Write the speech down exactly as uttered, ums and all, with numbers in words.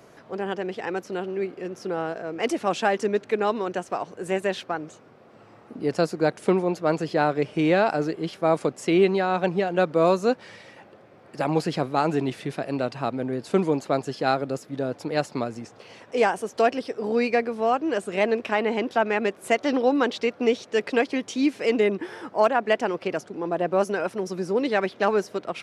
Und dann hat er mich einmal zu einer, zu einer ähm, N T V-Schalte mitgenommen und das war auch sehr, sehr spannend. Jetzt hast du gesagt fünfundzwanzig Jahre her, also ich war vor zehn Jahren hier an der Börse. Da muss sich ja wahnsinnig viel verändert haben, wenn du jetzt fünfundzwanzig Jahre das wieder zum ersten Mal siehst. Ja, es ist deutlich ruhiger geworden. Es rennen keine Händler mehr mit Zetteln rum. Man steht nicht knöcheltief in den Orderblättern. Okay, das tut man bei der Börseneröffnung sowieso nicht, aber ich glaube, es wird auch